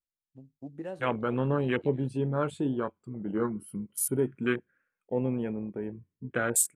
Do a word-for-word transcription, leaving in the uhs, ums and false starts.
Bu, bu biraz Ya ben ona yapabileceğim her şeyi yaptım biliyor musun? Sürekli onun yanındayım. Ders